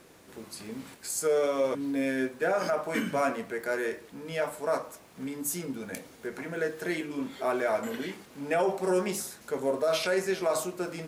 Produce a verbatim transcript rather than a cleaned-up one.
puțin, să ne dea înapoi banii pe care ni-a furat, mințindu-ne, pe primele trei luni ale anului. Ne-au promis că vor da șaizeci la sută din